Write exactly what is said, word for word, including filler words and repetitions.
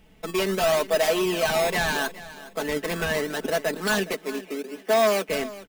viendo por ahí ahora con el tema del maltrato animal que se visibilizó, que